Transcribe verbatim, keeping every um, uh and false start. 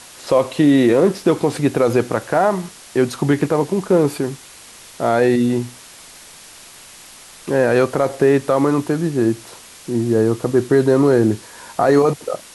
Só que antes de eu conseguir trazer pra cá, eu descobri que ele tava com câncer. Aí, é, aí eu tratei e tal, mas não teve jeito. E aí eu acabei perdendo ele. Aí outra.